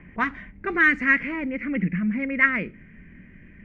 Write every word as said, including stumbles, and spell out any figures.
วะก็มาช้าแค่นี้ทำไมถึงทำให้ไม่ได้